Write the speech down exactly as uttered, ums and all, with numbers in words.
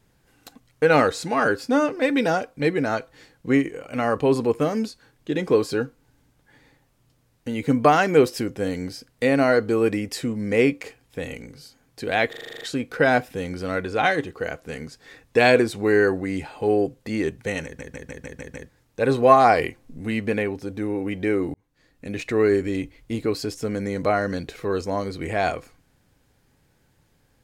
In our smarts, no, maybe not, maybe not. We, in our opposable thumbs, getting closer. And you combine those two things and our ability to make things, to actually craft things, and our desire to craft things, that is where we hold the advantage. That is why we've been able to do what we do and destroy the ecosystem and the environment for as long as we have.